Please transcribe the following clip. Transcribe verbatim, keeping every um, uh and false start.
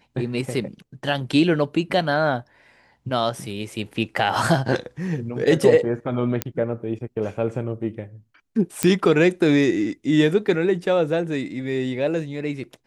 Y me dice, tranquilo, no pica nada. No, sí, sí picaba. Nunca Eche- confíes cuando un mexicano te dice que la salsa no pica. Sí, correcto. Y, y eso que no le echaba salsa. Y, y me llega la señora y dice,